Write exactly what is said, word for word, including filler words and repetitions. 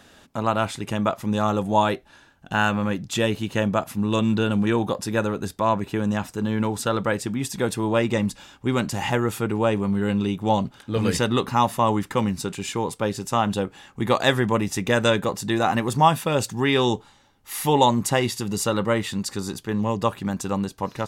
My lad Ashley came back from the Isle of Wight. Um, my mate Jake, he came back from London, and we all got together at this barbecue in the afternoon, all celebrated. We used to go to away games. We went to Hereford away when we were in League One. Lovely. And we said, look how far we've come in such a short space of time. So we got everybody together, got to do that. And it was my first real full-on taste of the celebrations, because it's been well documented on this podcast.